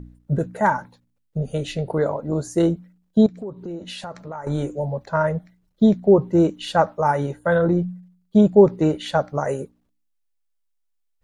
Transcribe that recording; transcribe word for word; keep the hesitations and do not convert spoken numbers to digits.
The cat. In Haitian Creole, you will say, Ki kote chatlaye. One more time. Ki kote chatlaye. Finally, Ki kote chatlaye.